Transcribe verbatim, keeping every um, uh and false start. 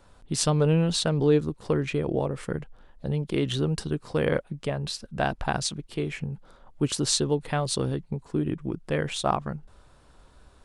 He summoned an assembly of the clergy at Waterford, and engaged them to declare against that pacification which the civil council had concluded with their sovereign.